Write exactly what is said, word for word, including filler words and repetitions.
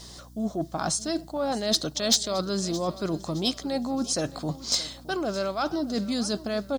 uhu pastve koja nešto češće odlazi u operu komik nego u crkvu. Vrlo je verovatno da je bio zaprepašćen